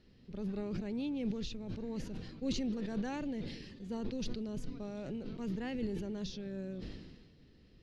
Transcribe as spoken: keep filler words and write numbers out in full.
Про здравоохранение больше вопросов. Очень благодарны за то, что нас поздравили за наши